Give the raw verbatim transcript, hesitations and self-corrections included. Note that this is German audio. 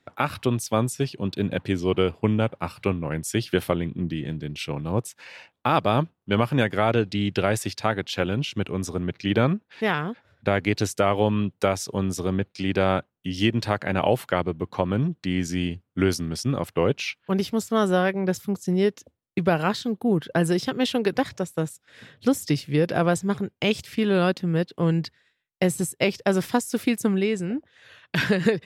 achtundzwanzig und in Episode hundertachtundneunzig. Wir verlinken die in den Shownotes. Aber wir machen ja gerade die dreißig-Tage-Challenge mit unseren Mitgliedern. Ja. Da geht es darum, dass unsere Mitglieder jeden Tag eine Aufgabe bekommen, die sie lösen müssen auf Deutsch. Und ich muss mal sagen, das funktioniert überraschend gut. Also ich habe mir schon gedacht, dass das lustig wird, aber es machen echt viele Leute mit und es ist echt, also fast zu viel zum Lesen.